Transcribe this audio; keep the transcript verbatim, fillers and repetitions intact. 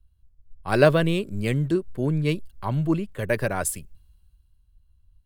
அலவனே ஞெண்டு பூஞை அம்புலி கடகராசி